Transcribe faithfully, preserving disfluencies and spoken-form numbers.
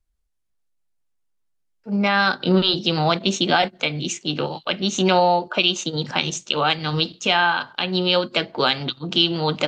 そんなイメージも私があったんですけど、私の彼氏に関しては、あの、めっちゃアニメオタク、ゲームオタ